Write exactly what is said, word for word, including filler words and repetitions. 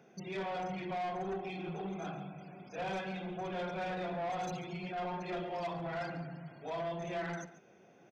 سيرة فاروق الأمة ثاني الخلفاء الراشدين رضي الله عنه ورضي عنه.